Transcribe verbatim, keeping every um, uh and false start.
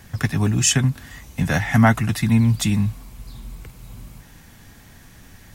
rapid evolution in the hemagglutinin gene.